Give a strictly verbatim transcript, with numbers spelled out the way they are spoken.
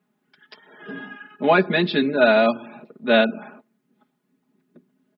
My wife mentioned uh, that